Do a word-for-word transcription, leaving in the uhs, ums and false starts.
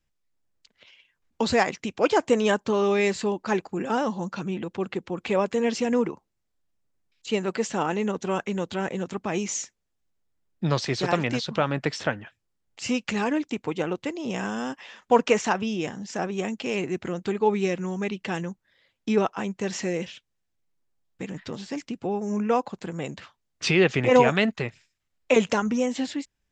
O sea, el tipo ya tenía todo eso calculado, Juan Camilo, porque ¿por qué va a tener cianuro? Siendo que estaban en otro, en otra, en otro país. No, sí, eso Ya el también es tipo. supremamente extraño. Sí, claro, el tipo ya lo tenía, porque sabían, sabían que de pronto el gobierno americano iba a interceder. Pero entonces el tipo, un loco tremendo. Sí, Pero definitivamente. él también se suicidó.